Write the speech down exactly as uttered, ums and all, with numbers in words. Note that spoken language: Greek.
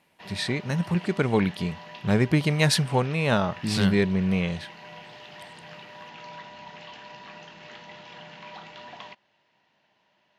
να είναι πολύ πιο υπερβολική. Δηλαδή υπήρχε μια συμφωνία στις ναι. διερμηνίες.